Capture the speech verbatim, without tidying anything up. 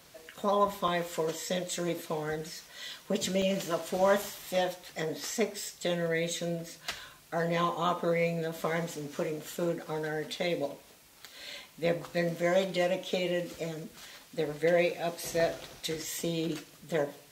qualify for century farms, which means the fourth, fifth, and sixth generations are now operating the farms and putting food on our table. They've been very dedicated, and they're very upset to see their